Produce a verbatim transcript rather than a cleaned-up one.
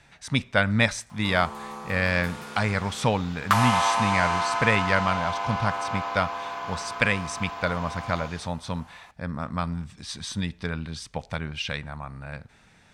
smittar mest via eh, aerosol, nysningar, sprayar, man, alltså kontaktsmitta och spraysmitta eller vad man ska kalla det, sånt som eh, man snyter eller spottar ur sig när man eh,